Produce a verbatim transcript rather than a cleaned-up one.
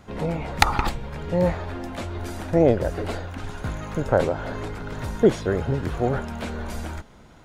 Eh, eh, I think I got this. It's probably about at least three, maybe four.